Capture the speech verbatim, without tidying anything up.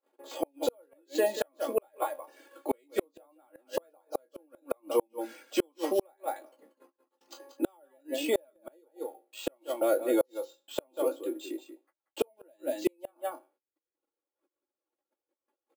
从这人身上出来吧，鬼就将那人摔倒在众人当中，就出来了。那人却没有上呃那个上厕所，对不起，众人惊讶。